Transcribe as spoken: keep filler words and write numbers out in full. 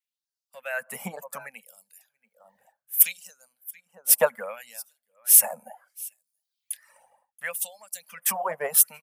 og været det helt dominerende. Friheden skal gøre jer sande. Vi har formet en kultur i Vesten,